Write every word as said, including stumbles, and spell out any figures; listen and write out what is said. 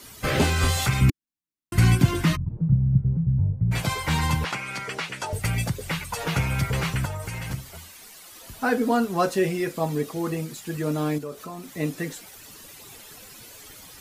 Hi everyone, Vache here from recording studio nine dot com, and thanks